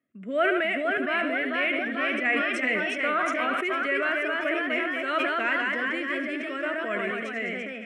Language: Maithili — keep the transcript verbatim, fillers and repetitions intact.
भोर में उठबा में लेट भ जाइत छै त ऑफिस जेबा सँ पहिने सब काज जल्दी जल्दी करऽ पड़ैत छै।